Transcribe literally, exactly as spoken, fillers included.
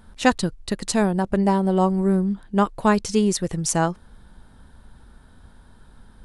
Shattuck took a turn up and down the long room, not quite at ease with himself.